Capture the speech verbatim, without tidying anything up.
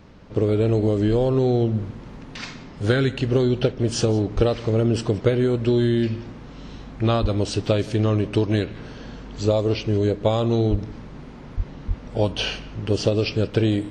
Provedenog u avionu, veliki broj utakmica u kratkom vremenskom periodu i nadamo se taj finalni turnir završni u Japanu od dosadašnja tri